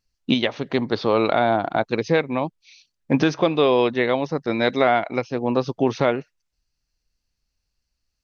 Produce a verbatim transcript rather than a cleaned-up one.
y ya fue que empezó a, a crecer, ¿no? Entonces cuando llegamos a tener la, la segunda sucursal,